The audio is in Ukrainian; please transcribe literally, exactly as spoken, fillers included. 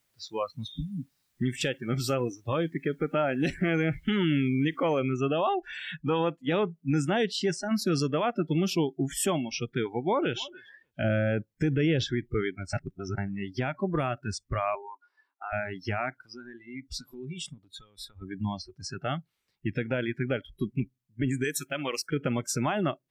Власне, мені в чаті написали, задай таке питання. Хм, ніколи не задавав. Но от я от не знаю, чи є сенс його задавати, тому що у всьому, що ти говориш, е, ти даєш відповідь на це питання. Як обрати справу, е, як взагалі психологічно до цього всього відноситися, та? І так далі, і так далі. Тобто, ну, мені здається, тема розкрита максимально,